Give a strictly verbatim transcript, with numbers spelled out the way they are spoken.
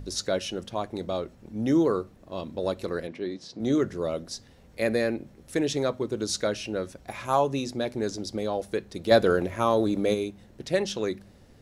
discussion of talking about newer um, molecular entities, newer drugs, and then finishing up with a discussion of how these mechanisms may all fit together and how we may potentially